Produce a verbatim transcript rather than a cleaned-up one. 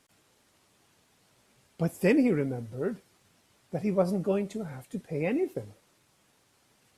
But then he remembered that he wasn't going to have to pay anything.